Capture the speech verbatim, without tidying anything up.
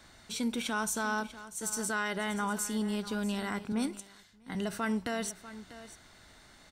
To Shahsab, Sister Zaira and all senior junior admins and Lafunters.